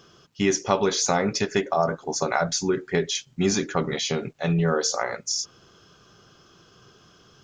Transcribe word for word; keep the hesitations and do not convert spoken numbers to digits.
He has published scientific articles on absolute pitch, music cognition, and neuroscience.